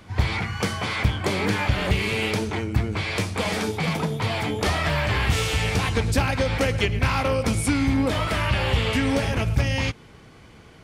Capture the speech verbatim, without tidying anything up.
Like a tiger breaking out of the zoo. Do anything.